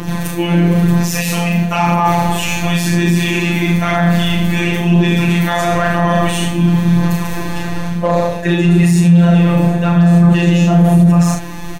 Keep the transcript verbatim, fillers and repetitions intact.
Vocês são entabados com esse desejo de gritar aqui, ganhou dentro de casa, vai acabar o estudo. Eu acredito que sim, ela vai cuidar, mas porque a gente não vai fazer.